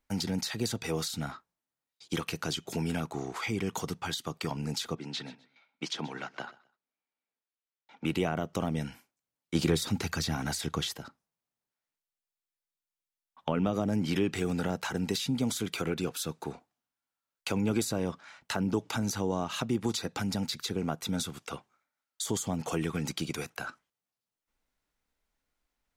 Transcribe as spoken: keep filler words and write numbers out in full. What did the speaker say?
한지는 책에서 배웠으나 이렇게까지 고민하고 회의를 거듭할 수밖에 없는 직업인지는 미처 몰랐다. 미리 알았더라면 이 길을 선택하지 않았을 것이다. 얼마간은 일을 배우느라 다른 데 신경 쓸 겨를이 없었고 경력이 쌓여 단독 판사와 합의부 재판장 직책을 맡으면서부터 소소한 권력을 느끼기도 했다.